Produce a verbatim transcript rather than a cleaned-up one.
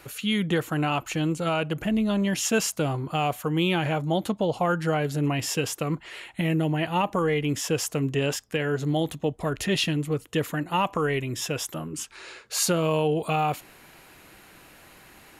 a few different options uh, depending on your system. Uh, for me, I have multiple hard drives in my system, and on my operating system disk, there's multiple partitions with different operating systems. So uh,